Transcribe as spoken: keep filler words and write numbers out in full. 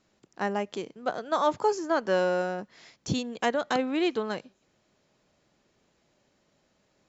I like it but no of course it's not the teen I don't I really don't like